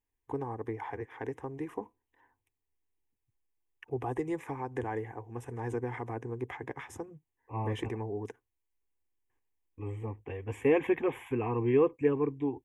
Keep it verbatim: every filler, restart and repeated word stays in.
تكون عربية حال- حالتها نظيفة، وبعدين ينفع أعدل عليها، أو مثلا عايز أبيعها بعد ما أجيب حاجة أحسن. اه ماشي، دي طبعا. موجودة. بالظبط. أيوة. بس هي الفكرة في العربيات ليها برضو